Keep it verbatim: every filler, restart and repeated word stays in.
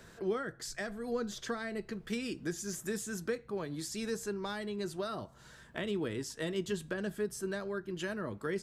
It works. Everyone's trying to compete. This is this is Bitcoin. You see this in mining as well. Anyways, and it just benefits the network in general. Grace